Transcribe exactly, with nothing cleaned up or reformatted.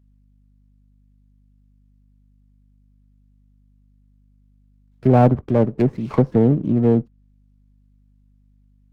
Claro, claro que sí, José. Y de